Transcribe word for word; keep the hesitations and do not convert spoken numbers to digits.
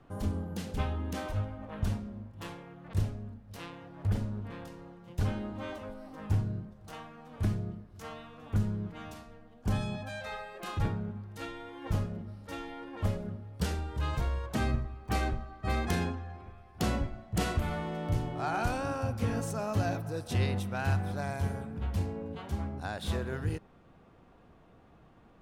I guess I'll have to change my plan. I should have realized